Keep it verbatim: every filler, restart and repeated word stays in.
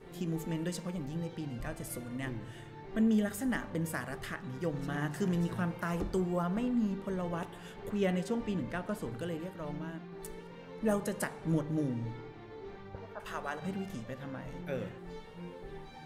ทีมูฟเมนต์โดยเฉพาะอย่างยิ่งในปีหนึ่งเก้าเจ็ดศูนย์เนี่ยมันมีลักษณะเป็นสารัฐนิยมมากคือมันมีความตายตัวไม่มีพลวัตเคลียร์ในช่วงปีหนึ่งเก้าเก้าศูนย์ก็เลยเรียกร้องว่าเราจะจัดหมวดหมู่ภาวะและเพศวิถีไปทำไมเออ